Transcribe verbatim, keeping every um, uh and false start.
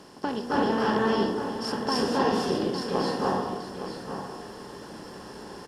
ぱり辛い、酸っぱいスパイシーです。